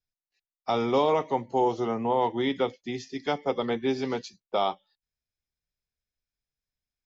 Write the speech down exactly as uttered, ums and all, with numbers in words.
Allora compose una nuova guida artistica per la medesima città.